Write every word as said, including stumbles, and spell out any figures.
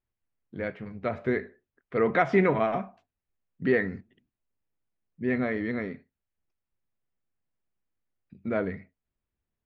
Le achuntaste, pero casi no, ¿ah? Bien, bien ahí, bien ahí. Dale.